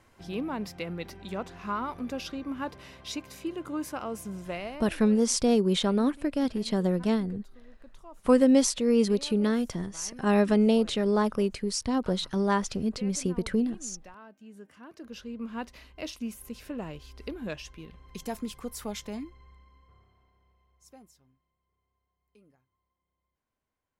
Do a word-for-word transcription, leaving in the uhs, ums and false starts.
Jemand, der mit J H unterschrieben hat, schickt viele Grüße aus Vä. But from this day we shall not forget each other again. For the mysteries which unite us are of a nature likely to establish a lasting intimacy between us. Da diese Karte geschrieben hat, erschließt sich vielleicht im Hörspiel. Ich darf mich kurz vorstellen? Svensson. Inga.